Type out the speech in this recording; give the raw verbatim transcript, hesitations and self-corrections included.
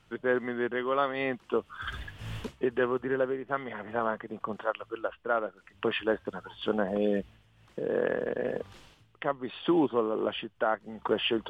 i termini del regolamento, e devo dire la verità, mi capitava anche di incontrarla per la strada, perché poi Celeste è una persona che, eh, che ha vissuto la, la città in cui ha scelto